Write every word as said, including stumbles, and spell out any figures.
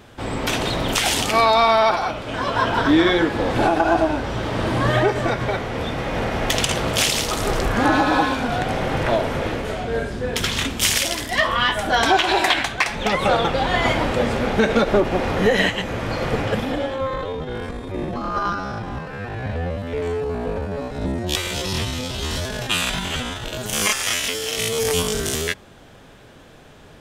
Ah, beautiful. Oh. Awesome. So good.